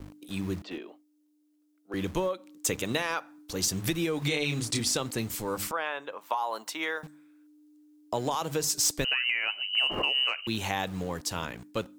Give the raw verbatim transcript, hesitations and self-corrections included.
you would do. Read a book, take a nap, play some video games, do something for a friend, volunteer. A lot of us spent we had more time, but